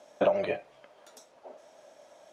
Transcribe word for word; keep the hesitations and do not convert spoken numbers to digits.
langue.